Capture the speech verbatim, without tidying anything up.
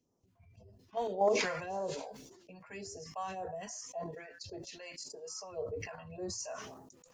More water available increases biomass and roots, which leads to the soil becoming looser.